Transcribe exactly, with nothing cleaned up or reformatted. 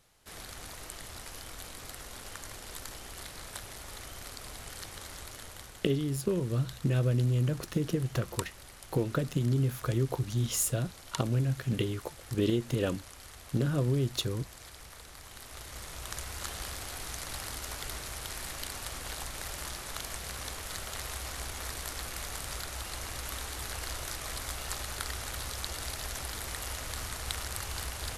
Erizooba naaba ninyenda kuteeka ebitakuri kwonka tinyine efuka y'okubyihisa hamwe n'akadeeya k'okubireeteramu n'ahabw'ekyo